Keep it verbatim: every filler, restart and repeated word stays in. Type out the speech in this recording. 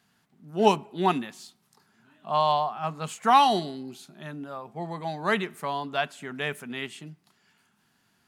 oneness. Uh, the Strong's, and uh, where we're going to read it from, that's your definition.